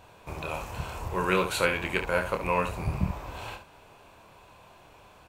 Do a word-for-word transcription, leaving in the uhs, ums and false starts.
And, uh, we're real excited to get back up north and